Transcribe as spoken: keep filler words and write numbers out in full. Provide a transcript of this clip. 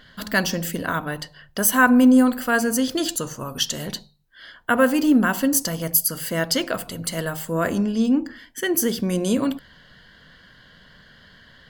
Macht ganz schön viel Arbeit. Das haben Minnie und Quassel sich nicht so vorgestellt. Aber wie die Muffins da jetzt so fertig auf dem Teller vor ihnen liegen, sind sich Minnie und